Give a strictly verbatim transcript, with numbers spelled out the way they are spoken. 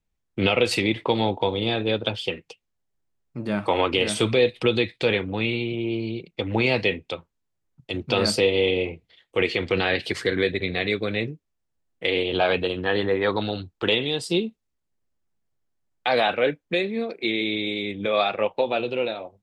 no recibir como comida de otra gente. Ya, Como que es ya. súper protector, es muy, es muy atento. Ya, Entonces, por ejemplo, una vez que fui al veterinario con él, eh, la veterinaria le dio como un premio así, agarró el premio y lo arrojó para el otro lado.